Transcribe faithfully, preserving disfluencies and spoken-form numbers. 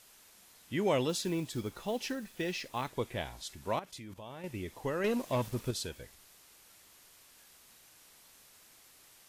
You are listening to the Cultured Fish Aquacast, brought to you by the Aquarium of the Pacific.